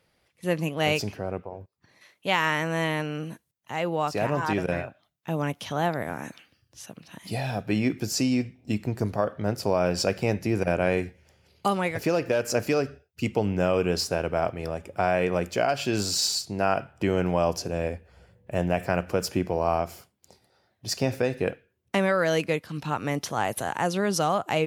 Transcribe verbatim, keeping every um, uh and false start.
Because I think like... That's incredible. Yeah, and then I walk see, out. I don't do that. I, I want to kill everyone sometimes. Yeah, but you but see, you, you can compartmentalize. I can't do that. I Oh my God. I feel like that's... I feel like people notice that about me. Like, I like Josh is not doing well today, and that kind of puts people off. Just can't fake it. I'm a really good compartmentalizer. As a result, I